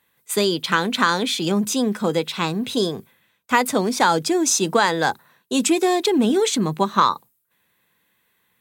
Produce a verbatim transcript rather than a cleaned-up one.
所以常常使用进口的产品。他从小就习惯了，也觉得这没有什么不好。